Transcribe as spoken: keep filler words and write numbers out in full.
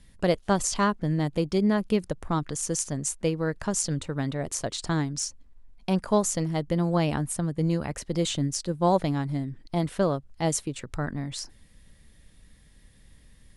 but it thus happened that they did not give the prompt assistance they were accustomed to render at such times, and Coulson had been away on some of the new expeditions devolving on him and Philip as future partners.